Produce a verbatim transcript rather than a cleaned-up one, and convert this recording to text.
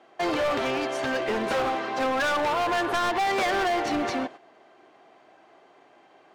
又一次远走，就让我们擦干眼泪，轻轻。